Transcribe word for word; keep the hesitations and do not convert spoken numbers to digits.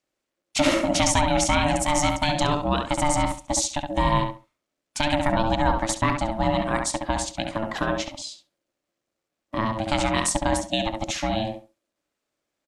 Just like you're saying, it's as if they don't want, it's as if the, the taken from a literal perspective, women aren't supposed to become conscious. Uh, because you're not supposed to be the tree